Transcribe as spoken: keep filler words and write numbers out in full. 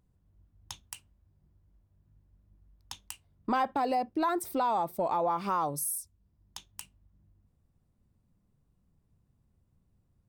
My paale plant flower for our house.